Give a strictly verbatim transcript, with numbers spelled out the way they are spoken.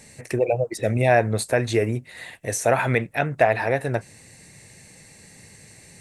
كده اللي هم بيسميها النوستالجيا دي. الصراحة من أمتع الحاجات إنك